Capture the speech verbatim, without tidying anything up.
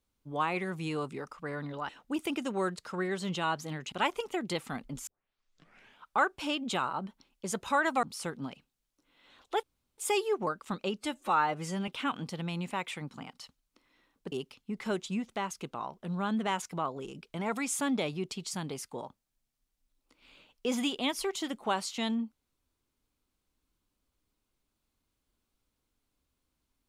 wider view of your career and your life. We think of the words careers and jobs interchange, but I think they're different. Our paid job is a part of our, certainly. Let's say you work from eight to five as an accountant at a manufacturing plant. But you coach youth basketball and run the basketball league, and every Sunday you teach Sunday school. Is the answer to the question,